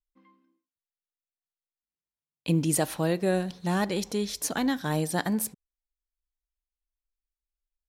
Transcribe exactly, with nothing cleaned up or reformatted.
In dieser Folge lade ich dich zu einer Reise ans